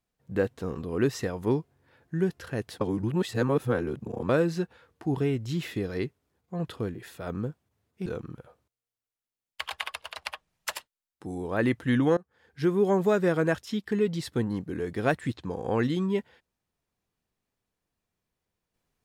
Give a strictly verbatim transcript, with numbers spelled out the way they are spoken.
d'atteindre le cerveau, le traitement pourrait différer entre les femmes et les hommes. Pour aller plus loin, je vous renvoie vers un article disponible gratuitement en ligne